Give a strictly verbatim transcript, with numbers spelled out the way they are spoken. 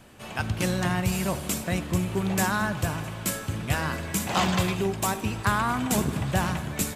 Kakyalaniro tay kun kunada nga amoy lupa ti angot da.